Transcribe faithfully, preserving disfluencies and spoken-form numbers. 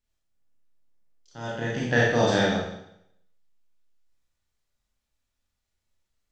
हाँ, trekking type का हो जाएगा।